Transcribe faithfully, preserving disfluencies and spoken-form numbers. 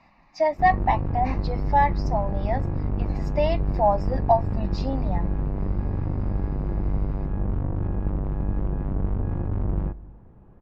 Chesapeakton jeffersonius is the state fossil of Virginia.